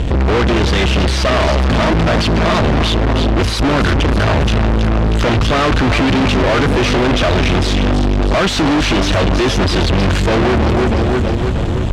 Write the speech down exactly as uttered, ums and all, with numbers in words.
Organizations solve complex problems with smarter technology. From cloud computing to artificial intelligence, our solutions help businesses move forward